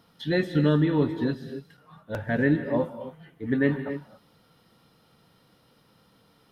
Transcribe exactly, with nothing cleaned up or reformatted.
Today's tsunami was just a herald of imminent